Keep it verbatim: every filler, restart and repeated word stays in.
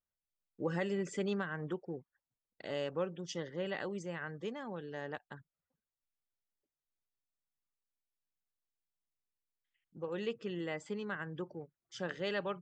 وهل السينما عندكم آه برضو شغالة قوي زي عندنا ولا لأ؟ بقولك السينما عندكم شغالة برضو